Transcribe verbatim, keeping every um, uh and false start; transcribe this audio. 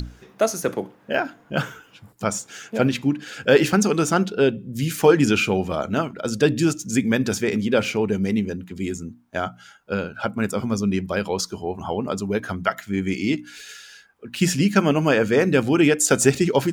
Das ist der Punkt. Ja, ja. Passt. Ja. Fand ich gut. Äh, ich fand es auch interessant, äh, wie voll diese Show war. Ne? Also da, dieses Segment, das wäre in jeder Show der Main Event gewesen. Ja? Äh, hat man jetzt auch immer so nebenbei rausgehauen. Also Welcome Back W W E. Keith Lee kann man noch mal erwähnen, der wurde jetzt tatsächlich offiziell